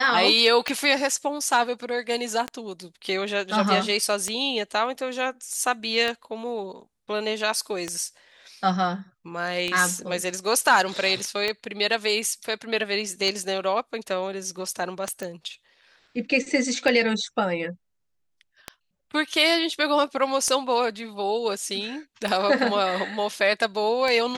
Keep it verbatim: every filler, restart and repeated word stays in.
Legal. Aí eu que fui a responsável por organizar tudo, porque eu já, já Aham, viajei sozinha e tal, então eu já sabia como planejar as coisas. aham. Ah, Mas, mas bom. eles gostaram, para eles foi a primeira vez, foi a primeira vez deles na Europa, então eles gostaram bastante. E por que vocês escolheram Espanha? Porque a gente pegou uma promoção boa de voo, assim, tava com uma, uma oferta boa. Eu